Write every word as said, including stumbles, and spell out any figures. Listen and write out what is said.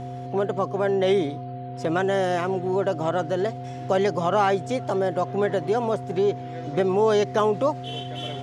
document फॉक्यूमेंट नहीं से माने हमको गोटे घर देले कहले घर आई तुम डॉक्यूमेंट दियो मो स्त्री मो अकाउंट